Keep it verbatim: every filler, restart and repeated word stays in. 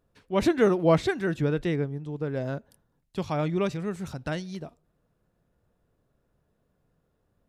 我甚至我甚至觉得这个民族的人，就好像娱乐形式是很单一的。